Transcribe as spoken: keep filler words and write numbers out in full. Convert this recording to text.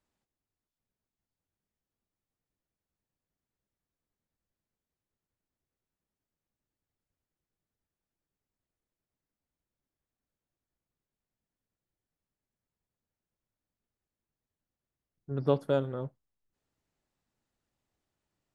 بالظبط فعلا اه.